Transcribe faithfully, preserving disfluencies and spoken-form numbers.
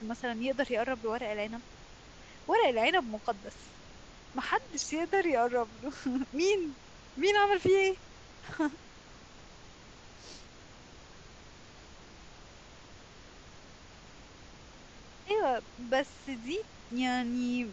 مثلا يقدر يقرب لورق العنب؟ ورق العنب مقدس، محدش يقدر يقرب له. مين مين عمل فيه ايه؟ ايوه بس دي يعني